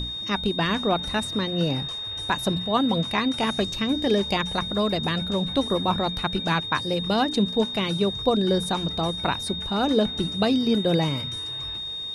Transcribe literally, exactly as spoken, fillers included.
អភិបាលរដ្ឋ Tasmania បកសម្ព័ន្ធបង្កើនការប្រឆាំងទៅលើការផ្លាស់ប្ដូរដែលបានគ្រោងទុករបស់រដ្ឋាភិបាលបក Labor ចំពោះការយកពន្ធលើសម្បត្តិប្រាក់ Super លើសពីបីលានដុល្លារ